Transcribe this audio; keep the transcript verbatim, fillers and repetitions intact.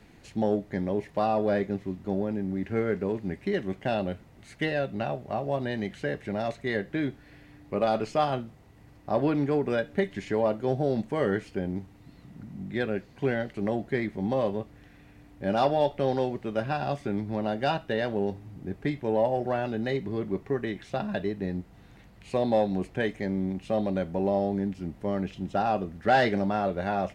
smoke and those fire wagons was going, and we'd heard those, and the kids was kind of scared, and I, I wasn't any exception. I was scared too, but I decided I wouldn't go to that picture show. I'd go home first and get a clearance and okay from Mother. And I walked on over to the house, and when I got there, well, the people all around the neighborhood were pretty excited, and some of them was taking some of their belongings and furnishings out of, dragging them out of the house